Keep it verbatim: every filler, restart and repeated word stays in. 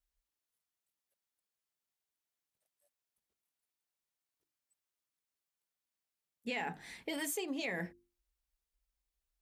Yeah, yeah, the same here.